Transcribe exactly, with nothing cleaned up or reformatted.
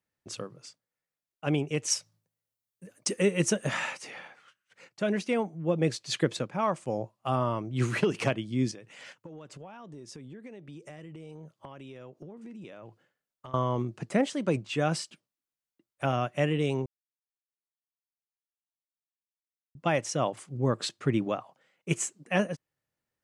service. I mean, it's it's a, to understand what makes Descript so powerful. Um, you really got to use it. But what's wild is, so you're going to be editing audio or video, um, potentially by just uh, editing by itself works pretty well. It's